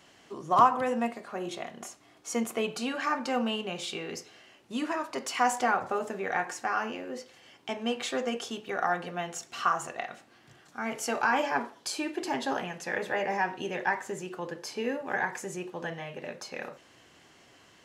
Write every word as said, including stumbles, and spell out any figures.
logarithmic equations, since they do have domain issues, you have to test out both of your x values and make sure they keep your arguments positive. All right, so I have two potential answers, right? I have either x is equal to two or x is equal to negative two.